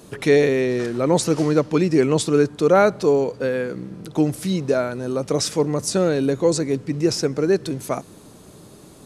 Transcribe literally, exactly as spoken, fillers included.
Perché la nostra comunità politica, il nostro elettorato eh, confida nella trasformazione delle cose che il P D ha sempre detto in fatti.